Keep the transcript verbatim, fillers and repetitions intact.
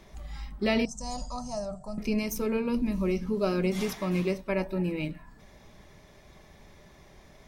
La lista del ojeador contiene solo los mejores jugadores disponibles para tu nivel.